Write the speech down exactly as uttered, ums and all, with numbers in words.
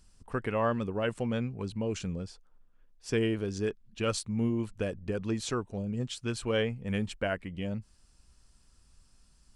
The crooked arm of the rifleman was motionless, save as it just moved that deadly circle an inch this way, an inch back again.